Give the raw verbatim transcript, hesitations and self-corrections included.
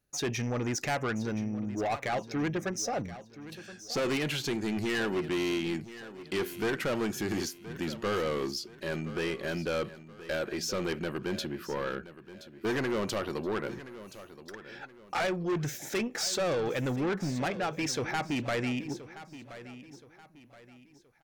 in one of these caverns and walk out through a different sun. So the interesting thing here would be if they're traveling through these these burrows and they end up at a sun they've never been to before, they're going to go and talk to the warden. I would think so, and the warden might not be so happy by the